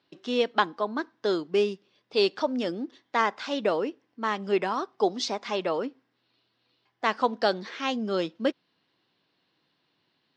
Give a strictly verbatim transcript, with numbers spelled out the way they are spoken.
kia bằng con mắt từ bi, thì không những ta thay đổi mà người đó cũng sẽ thay đổi. Ta không cần hai người mới